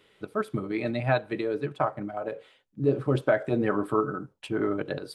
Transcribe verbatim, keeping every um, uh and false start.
the first movie, and they had videos, they were talking about it. Of course, back then they referred to it as